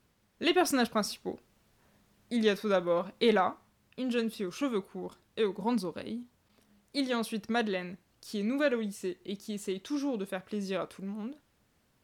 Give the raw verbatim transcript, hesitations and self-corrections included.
Les personnages principaux. Il y a tout d'abord Ella, une jeune fille aux cheveux courts et aux grandes oreilles. Il y a ensuite Madeleine, qui est nouvelle au lycée et qui essaye toujours de faire plaisir à tout le monde.